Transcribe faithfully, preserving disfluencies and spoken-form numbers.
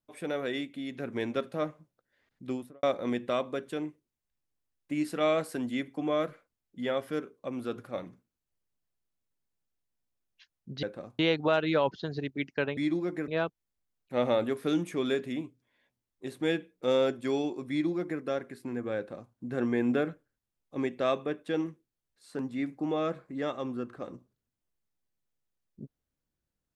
Option है भाई कि धर्मेंद्र था, दूसरा अमिताभ बच्चन, तीसरा संजीव कुमार, या फिर अमजद खान। जी क्या था? जी, एक बार ये ऑप्शंस रिपीट करेंगे वीरू का किरदार। आप? हाँ हाँ, जो फिल्म शोले थी, इसमें अ, जो वीरू का किरदार किसने निभाया था? धर्मेंद्र, अमिताभ बच्चन, संजीव कुमार या अमजद खान?